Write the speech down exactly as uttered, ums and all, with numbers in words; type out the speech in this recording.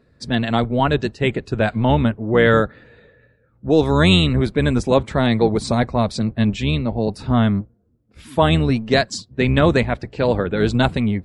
X-Men, and I wanted to take it to that moment where Wolverine, who's been in this love triangle with Cyclops and, and Jean the whole time, finally gets, they know they have to kill her. There is nothing you